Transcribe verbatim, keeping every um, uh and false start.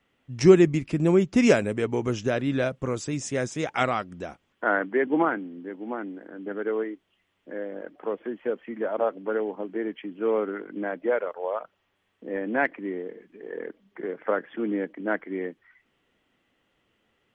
جۆرە بیرکردنەوەی تریانە بێ بۆ بەشداری لە پرۆسەی سیاسی عێراقدا. بێگومان بێگومان لەبەرەوەی پرۆسەی سیاسی لە عێراق بەرەو هەڵبێرێکی زۆر نادیارە ڕوا، ناکرێ فراکسیۆنێک ناکرێ